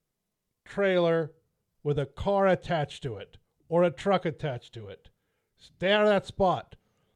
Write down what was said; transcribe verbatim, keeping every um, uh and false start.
trailer with a car attached to it or a truck attached to it. Stay out of that spot.